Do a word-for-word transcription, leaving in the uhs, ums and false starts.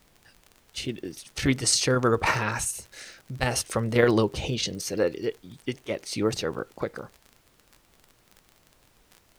to through the server path best from their location so that it, it gets your server quicker.